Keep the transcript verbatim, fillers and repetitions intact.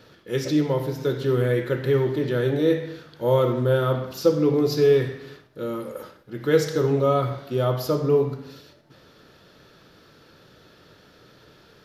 SDM office तक जो है इकट्ठे होके जाएंगे और मैं आप सब लोगों से रिक्वेस्ट करूंगा कि आप सब लोग